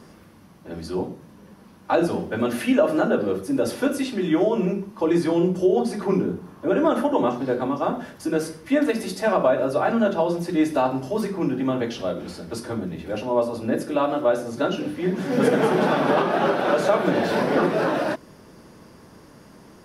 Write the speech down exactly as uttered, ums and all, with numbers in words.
Ja, wieso? Also, wenn man viel aufeinander wirft, sind das vierzig Millionen Kollisionen pro Sekunde. Wenn man immer ein Foto macht mit der Kamera, sind das vierundsechzig Terabyte, also hunderttausend C Ds Daten pro Sekunde, die man wegschreiben müsste. Das können wir nicht. Wer schon mal was aus dem Netz geladen hat, weiß, das ist ganz schön viel. Das, das schaffen wir nicht.